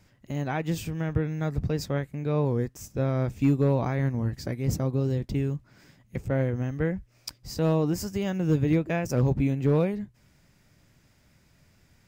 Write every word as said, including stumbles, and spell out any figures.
And I just remembered another place where I can go. It's the Fugo Ironworks. I guess I'll go there too, if I remember. So this is the end of the video, guys. I hope you enjoyed.